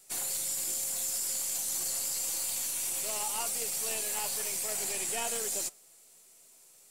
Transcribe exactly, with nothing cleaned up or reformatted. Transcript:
So obviously they're not fitting perfectly together because